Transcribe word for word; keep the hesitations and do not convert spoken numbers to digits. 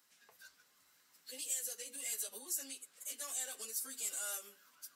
Cause he adds up, they do adds up. But who send me? It don't add up when it's freaking um